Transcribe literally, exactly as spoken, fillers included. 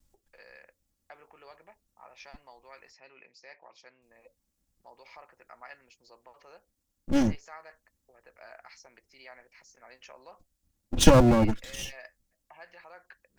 آآ قبل كل وجبة، علشان موضوع الإسهال والإمساك، وعلشان موضوع حركة الأمعاء اللي مش مضبّطة ده، ده إمم. هيساعدك وهتبقى أحسن بكتير يعني، هتتحسّن عليه إن شاء الله. إن شاء الله يا و دكتور. آآ هادّي لحضرتك